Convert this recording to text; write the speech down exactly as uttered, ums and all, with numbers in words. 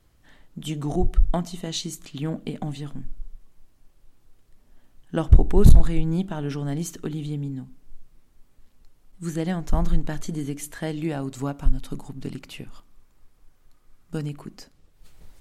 du groupe antifasciste Lyon et environ. Leurs propos sont réunis par le journaliste Olivier Minot. Vous allez entendre une partie des extraits lus à haute voix par notre groupe de lecture. Bonne écoute.